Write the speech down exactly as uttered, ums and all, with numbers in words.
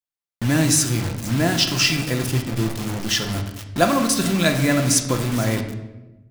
מאה ועשרים, מאה ושלושים אלף יחידות דיור בשנה. למה לא מצליחים להגיע למספרים האלה?